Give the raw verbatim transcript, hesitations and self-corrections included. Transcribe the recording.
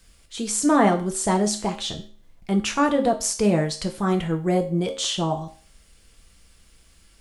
She smiled with satisfaction and trotted upstairs to find her red knit shawl.